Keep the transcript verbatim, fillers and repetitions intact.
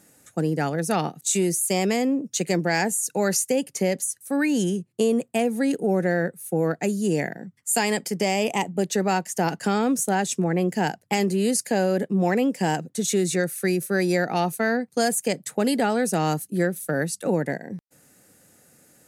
twenty dollars off. Choose salmon, chicken breasts, or steak tips free in every order for a year. Sign up today at butcherbox.com slash morningcup and use code morningcup to choose your free for a year offer, plus get twenty dollars off your first order.